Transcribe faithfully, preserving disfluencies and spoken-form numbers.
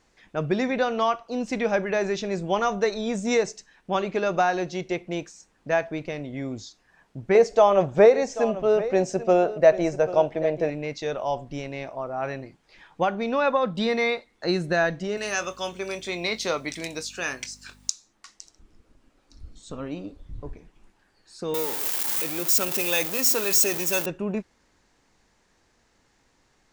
Now, believe it or not, in situ hybridization is one of the easiest molecular biology techniques that we can use, based on a very simple very principle simple that principle is the complementary nature of D N A or R N A. What we know about D N A is that D N A have a complementary nature between the strands. Sorry, okay. So it looks something like this. So let's say these are the two different